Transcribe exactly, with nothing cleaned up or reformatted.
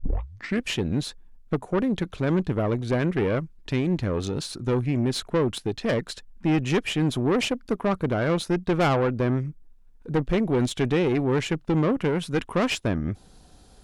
Egyptians, according to Clement of Alexandria, Taine tells us, though he misquotes the text, the Egyptians worshipped the crocodiles that devoured them. The penguins today worship the motors that crush them.